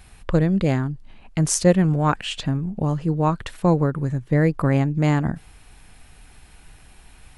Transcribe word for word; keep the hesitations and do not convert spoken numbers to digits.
put him down, and stood and watched him while he walked forward with a very grand manner.